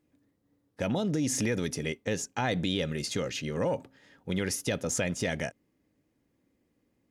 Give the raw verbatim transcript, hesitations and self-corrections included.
Команда исследователей эс ай би эм Research Europe Университета Сантьяго